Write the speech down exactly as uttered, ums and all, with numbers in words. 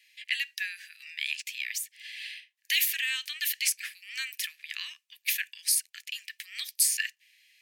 eller Boohoo Male Tears. Det är förödande för diskussionen, tror jag, och för oss att inte på något sätt